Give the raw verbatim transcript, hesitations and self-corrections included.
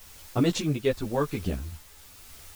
I'm itching to get to work again.